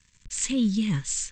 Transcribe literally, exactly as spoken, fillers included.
Say yes.